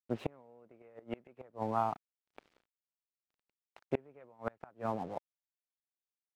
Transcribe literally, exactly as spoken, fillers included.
ဒီချင်းကိုတကယ်ရေးပြခဲ့ပုံကရေးပြခဲ့ပုံပဲစပြောမှာပေါ့